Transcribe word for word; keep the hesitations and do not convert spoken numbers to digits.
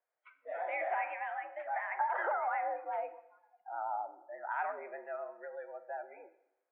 You're talking about like the back. Oh, I was like, um, I don't even know really what that means.